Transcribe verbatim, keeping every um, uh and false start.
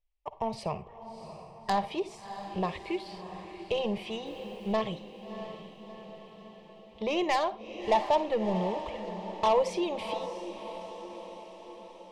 ensemble. Un fils, Marcus, et une fille, Marie. Léna, la femme de mon oncle, a aussi une fille,